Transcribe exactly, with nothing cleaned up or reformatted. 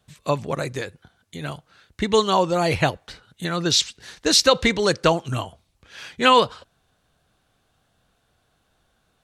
of what I did. You know, people know that I helped. You know, there's, there's still people that don't know. You know,